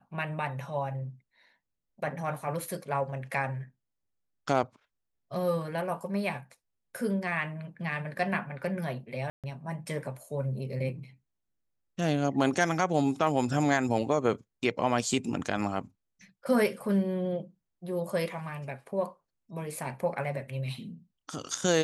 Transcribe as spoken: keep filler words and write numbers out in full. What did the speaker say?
มันบั่นทอนบั่นทอนความรู้สึกเราเหมือนกันครับเออแล้วเราก็ไม่อยากคืองานงานมันก็หนักมันก็เหนื่อยอยู่แล้วอย่างเงี้ยมันเจอกับคนอีกอะไรอย่างเงี้ยใช่ครับเหมือนกันครับผมตอนผมทำงานผมก็แบบเก็บเอามาคิดเหมือนกันครับเคยคุณยูเคยทำงานแบบพวกบริษัทพวกอะไรแบบนี้ไหมเคเคย